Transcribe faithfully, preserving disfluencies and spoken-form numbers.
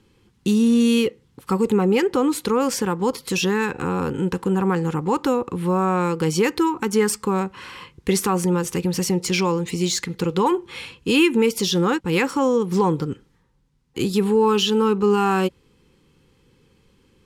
И в какой-то момент он устроился работать уже на такую нормальную работу в газету одесскую, перестал заниматься таким совсем тяжелым физическим трудом и вместе с женой поехал в Лондон. Его женой была